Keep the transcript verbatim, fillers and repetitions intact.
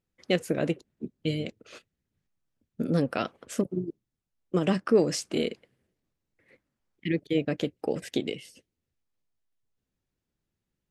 やつができていて、なんか、そういう、まあ、楽をしてやる系が結構好きです。